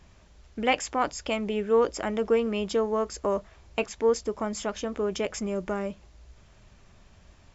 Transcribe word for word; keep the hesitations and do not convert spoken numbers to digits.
black spots can be roads undergoing major works or exposed to construction projects nearby